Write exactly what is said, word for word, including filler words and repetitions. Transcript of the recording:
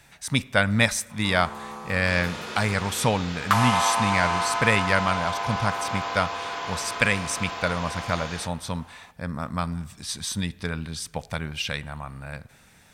smittar mest via eh, aerosol, nysningar, sprayar, man, alltså kontaktsmitta och spraysmitta, eller vad man ska kalla det, sånt som eh, man snyter eller spottar ur sig när man eh,